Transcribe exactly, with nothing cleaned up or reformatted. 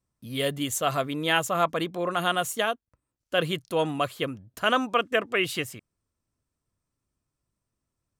यदि सः विन्यासः परिपूर्णः न स्यात् तर्हि त्वं मह्यं धनं प्रत्यर्पयिष्यसि।